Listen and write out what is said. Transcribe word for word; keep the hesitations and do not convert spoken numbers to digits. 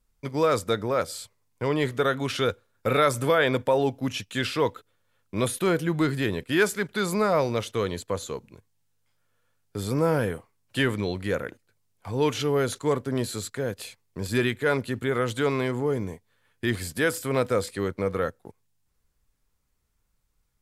Глаз да глаз. У них, дорогуша, раз-два и на полу куча кишок, но стоят любых денег, если б ты знал, на что они способны. «Знаю», — кивнул Геральт. «Лучшего эскорта не сыскать. Зериканки — прирожденные воины. Их с детства натаскивают на драку».